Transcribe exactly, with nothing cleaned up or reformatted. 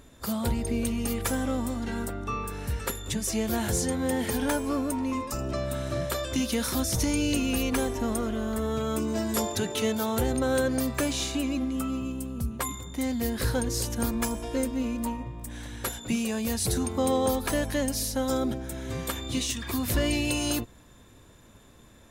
کاری بی قرارم جز یه لحظه مهربونی، دیگه خواسته ای ندارم تو کنار من بشینی. دل خستم و ببینی بیای از تو باغ قسم یه شکوفه ای